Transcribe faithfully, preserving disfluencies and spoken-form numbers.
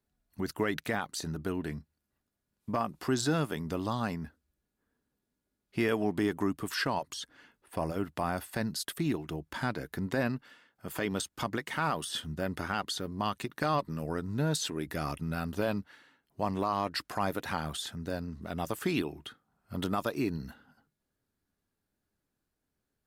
with great gaps in the building, but preserving the line. Here will be a group of shops, followed by a fenced field or paddock, and then a famous public house, and then perhaps a market garden or a nursery garden, and then one large private house, and then another field, and another inn.